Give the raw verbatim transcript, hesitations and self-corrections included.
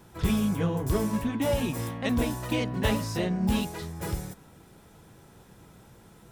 Clean your room today and make it nice and neat.